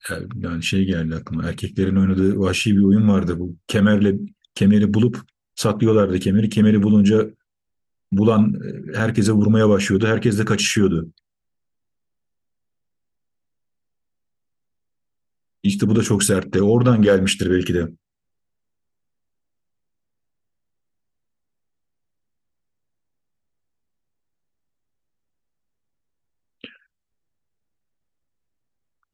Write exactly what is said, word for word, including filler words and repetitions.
Yani yani şey geldi aklıma. Erkeklerin oynadığı vahşi bir oyun vardı. Bu kemerle kemeri bulup saklıyorlardı kemeri. Kemeri bulunca bulan e, herkese vurmaya başlıyordu. Herkes de kaçışıyordu. İşte bu da çok sertti. Oradan gelmiştir belki de.